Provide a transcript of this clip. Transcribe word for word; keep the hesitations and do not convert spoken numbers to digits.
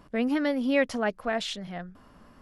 Bring him in here till I question him.